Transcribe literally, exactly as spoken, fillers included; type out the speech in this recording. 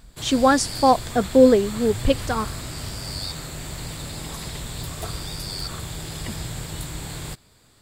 She once fought a bully who picked on